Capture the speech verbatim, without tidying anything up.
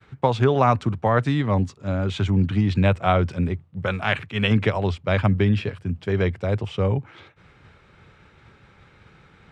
pas heel laat to the party. Want uh, seizoen drie is net uit. En ik ben eigenlijk in één keer alles bij gaan bingen. Echt in twee weken tijd of zo.